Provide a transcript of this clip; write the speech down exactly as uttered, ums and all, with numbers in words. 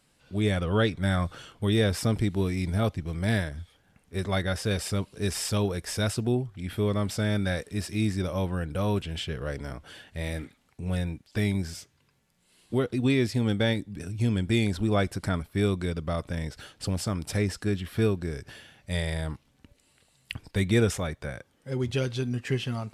we at a rate now where, yeah, some people are eating healthy, but man, it, like I said, so, it's so accessible. You feel what I'm saying? That it's easy to overindulge in shit right now. And when things, we're, we as human being, human beings, we like to kind of feel good about things. So when something tastes good, you feel good. And they get us like that. And we judge the nutrition on